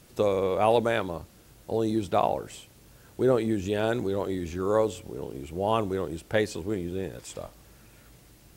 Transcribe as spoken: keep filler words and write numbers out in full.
The Alabama only use dollars. We don't use yen, we don't use euros, we don't use won, we don't use pesos, we don't use any of that stuff.